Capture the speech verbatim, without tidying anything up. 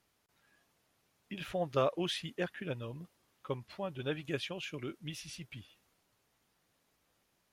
Il fonda aussi Herculaneum comme point de navigation sur le Mississippi.